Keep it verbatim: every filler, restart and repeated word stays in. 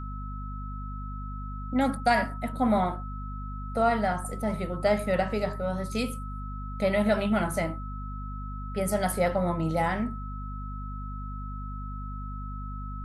No, total, es como todas las, estas dificultades geográficas que vos decís, que no es lo mismo, no sé. Pienso en una ciudad como Milán